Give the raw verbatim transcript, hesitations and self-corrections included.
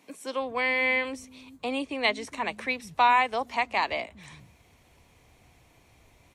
little worms, anything that just kind of creeps by, they'll peck at it.